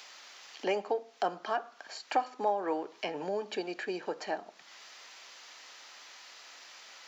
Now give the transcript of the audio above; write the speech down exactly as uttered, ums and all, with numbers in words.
Lengkok Empat, Strathmore Road and Moon twenty-three Hotel.